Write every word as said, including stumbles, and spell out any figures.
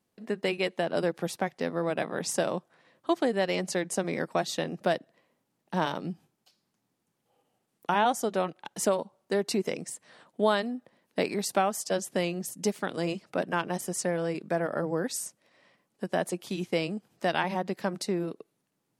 that they get that other perspective or whatever. So hopefully that answered some of your question, but, um, I also don't, so there are two things. One, that your spouse does things differently, but not necessarily better or worse. That that's a key thing that I had to come to